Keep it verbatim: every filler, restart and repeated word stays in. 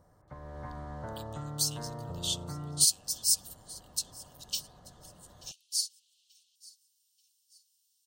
Epilepsy is a condition in which someone suffers until life-threatening convulsions.